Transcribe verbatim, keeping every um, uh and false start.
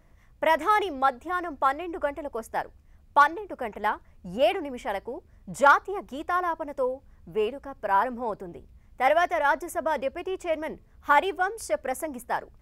ప్రధాని మధ్యాహ్నం పన్నెండు గంటలకు వస్తారు. పన్నెండు గంటల ఏడు నిమిషాలకు జాతీయ గీతాలాపనతో వేడుక ప్రారంభమవుతుంది. తర్వాత రాజ్యసభ డిప్యూటీ చైర్మన్ హరివంశ్ ప్రసంగిస్తారు.